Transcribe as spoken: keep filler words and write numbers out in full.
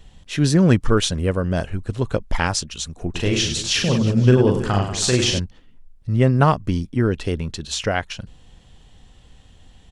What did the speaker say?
She was the only person he ever met who could look up passages and quotations to show him in the middle of the conversation and yet not be irritating to distraction.